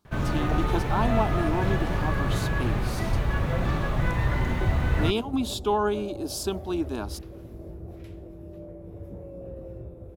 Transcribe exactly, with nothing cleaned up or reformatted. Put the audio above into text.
Because I want Naomi to have her space. Naomi's story is simply this.